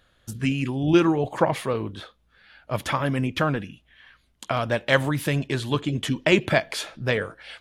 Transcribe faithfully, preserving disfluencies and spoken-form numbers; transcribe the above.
the literal crossroads of time and eternity, uh, that everything is looking to apex there.